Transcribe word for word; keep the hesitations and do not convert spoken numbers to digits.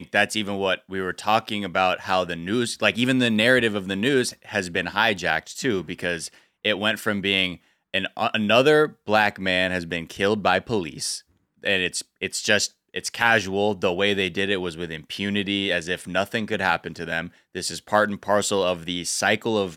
that's even what we were talking about, how the news, like even the narrative of the news has been hijacked too, because it went from being an another black man has been killed by police, and it's it's just it's casual. The way they did it was with impunity, as if nothing could happen to them. This is part and parcel of the cycle of